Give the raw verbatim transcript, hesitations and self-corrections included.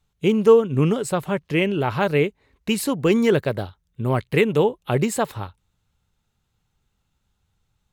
ᱤᱧ ᱫᱚ ᱱᱩᱱᱟᱹᱜ ᱥᱟᱯᱷᱟ ᱴᱨᱮᱱ ᱞᱟᱦᱟ ᱨᱮ ᱛᱤᱥᱦᱚᱸ ᱵᱟᱹᱧ ᱧᱮᱞ ᱟᱠᱟᱫᱟ ! ᱱᱚᱶᱟ ᱴᱨᱮᱱ ᱫᱚ ᱟᱹᱰᱤ ᱥᱟᱯᱷᱟ !